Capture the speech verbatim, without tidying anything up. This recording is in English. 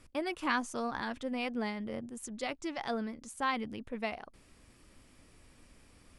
In the castle, after they had landed, the subjective element decidedly prevailed.